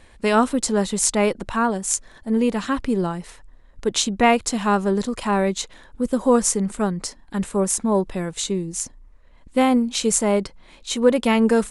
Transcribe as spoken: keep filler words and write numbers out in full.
They offered to let her stay at the palace and lead a happy life, but she begged to have a little carriage with a horse in front and for a small pair of shoes. Then, she said, she would again go